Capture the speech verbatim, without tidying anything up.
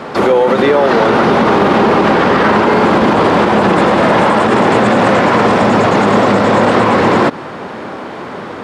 to go over the old one.